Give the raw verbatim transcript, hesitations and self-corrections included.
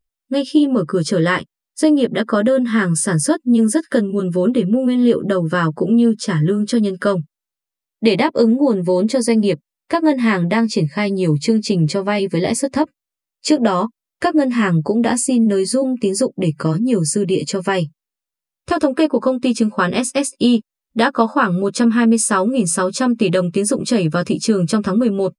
Ngay khi mở cửa trở lại, doanh nghiệp đã có đơn hàng sản xuất nhưng rất cần nguồn vốn để mua nguyên liệu đầu vào cũng như trả lương cho nhân công. Để đáp ứng nguồn vốn cho doanh nghiệp, các ngân hàng đang triển khai nhiều chương trình cho vay với lãi suất thấp. Trước đó, các ngân hàng cũng đã xin nới room tín dụng để có nhiều dư địa cho vay. Theo thống kê của công ty chứng khoán ét ét i, đã có khoảng một trăm hai mươi sáu nghìn sáu trăm tỷ đồng tín dụng chảy vào thị trường trong tháng mười một,